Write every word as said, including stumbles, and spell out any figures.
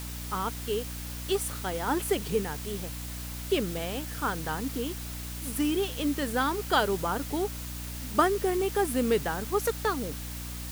आपके इस ख्याल से घिन आती है कि मैं खानदान के ज़ेरे इंतज़ाम कारोबार को बंद करने का जिम्मेदार हो सकता हूँ।